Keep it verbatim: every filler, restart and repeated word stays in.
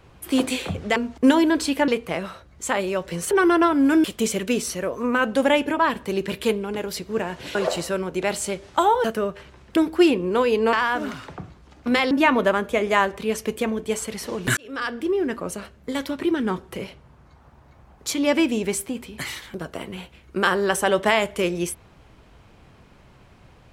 Da... Noi non ci cambiamo Teo. Sai, ho pensato... No, no, no, non che ti servissero, ma dovrei provarteli perché non ero sicura. Poi ci sono diverse... Oh, stato... Non qui, noi non... Ah, ma andiamo davanti agli altri, aspettiamo di essere soli. Sì, ma dimmi una cosa, la tua prima notte, ce li avevi i vestiti? Va bene, ma la salopette e gli...